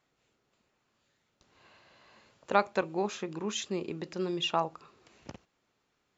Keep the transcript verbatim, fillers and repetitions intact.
трактор гоша игрушечный и бетономешалка